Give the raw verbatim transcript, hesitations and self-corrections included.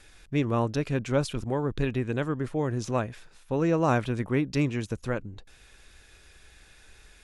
Meanwhile, Dick had dressed with more rapidity than ever before in his life, fully alive to the great dangers that threatened.